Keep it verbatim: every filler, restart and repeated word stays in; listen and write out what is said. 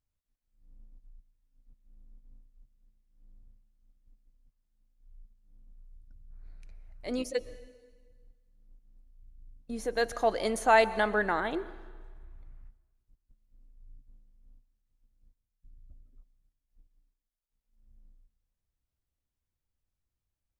And you said you said that's called inside number nine?